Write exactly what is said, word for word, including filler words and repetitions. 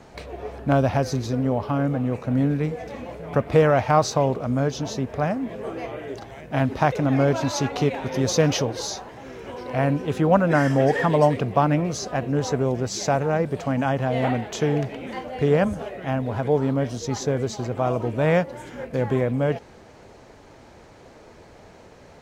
Know the hazards in your home and your community. Prepare a household emergency plan and pack an emergency kit with the essentials. And if you want to know more, come along to Bunnings at Noosaville this Saturday between eight a m and two p m and we'll have all the emergency services available there. There'll be emergency